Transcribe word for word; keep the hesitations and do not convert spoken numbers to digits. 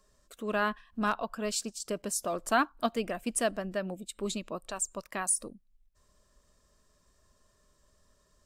która ma określić typy stolca. O tej grafice będę mówić później podczas podcastu.